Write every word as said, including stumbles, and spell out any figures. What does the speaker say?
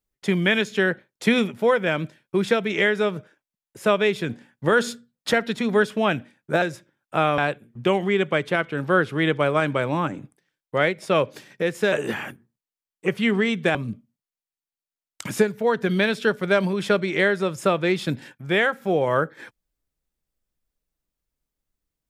to minister to for them who shall be heirs of salvation. Verse chapter two, verse one. That is, uh, don't read it by chapter and verse. Read it by line by line, right? So it's uh, if you read them, sent forth to minister for them who shall be heirs of salvation. Therefore,